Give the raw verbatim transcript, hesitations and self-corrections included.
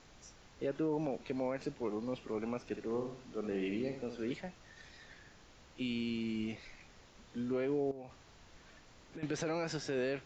Ella tuvo como que moverse por unos problemas que tuvo donde vivía con su hija. Y luego empezaron a suceder